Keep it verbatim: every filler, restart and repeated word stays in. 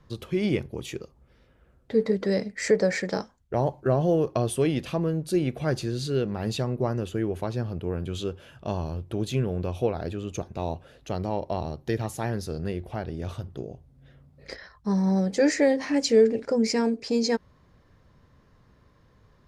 是推演过去的。对对对，是的，是的。然后，然后呃，所以他们这一块其实是蛮相关的，所以我发现很多人就是呃读金融的，后来就是转到转到呃 data science 的那一块的也很多。哦，就是它其实更相偏向